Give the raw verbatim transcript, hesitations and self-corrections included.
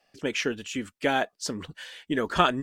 make sure that you've got some, you know, continuity